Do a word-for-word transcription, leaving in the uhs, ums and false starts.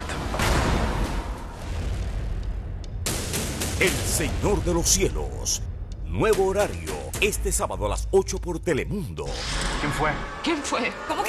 El Señor de los Cielos. Nuevo horario, este sábado a las ocho por Telemundo. ¿Quién fue? ¿Quién fue? ¿Cómo que